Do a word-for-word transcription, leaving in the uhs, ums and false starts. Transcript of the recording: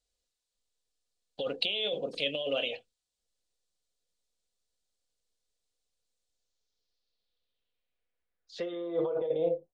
¿Por qué o por qué no lo haría? Sí, porque aquí